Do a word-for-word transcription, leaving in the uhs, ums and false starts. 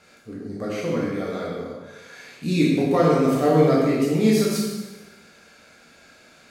небольшого регионального. И буквально на второй, на третий месяц